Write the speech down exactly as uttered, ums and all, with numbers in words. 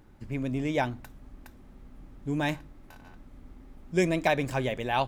จะพิมพ์วันนี้หรือยังรู้ไหมเรื่องนั้นกลายเป็นข่าวใหญ่ไปแล้ว